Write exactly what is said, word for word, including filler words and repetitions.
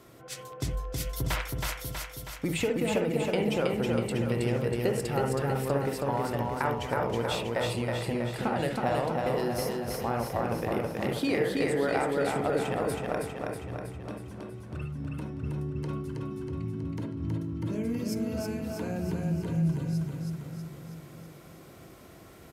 We've showed you how to make an intro for a YouTube video, but this time we're going to focus on an outro, which, as you can kind of tell, is the final part of the video. And here is where outros from other channels play.